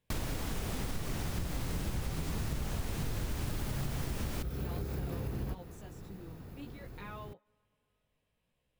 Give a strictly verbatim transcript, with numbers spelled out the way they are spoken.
It also helps us to figure out